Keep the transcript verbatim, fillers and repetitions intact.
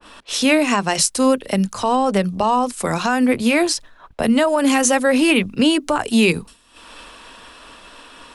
Here have I stood and called and bawled for a hundred years, but no one has ever heeded me but you.